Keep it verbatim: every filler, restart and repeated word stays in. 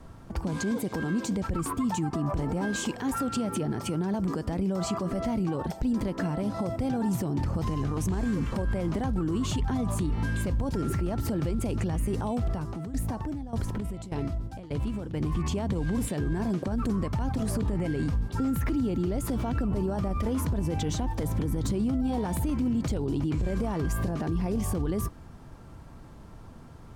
cu agenți economici de prestigiu din Predeal și Asociația Națională a Bucătarilor și Cofetarilor, printre care Hotel Orizont, Hotel Rozmarin, Hotel Dragului și alții. Se pot înscrie absolvenții ai clasei a opta cu vârsta până la optsprezece ani. Elevii vor beneficia de o bursă lunară în cuantum de patru sute de lei. Înscrierile se fac în perioada treisprezece șaptesprezece iunie la sediul liceului din Predeal, strada Mihail Săulescu,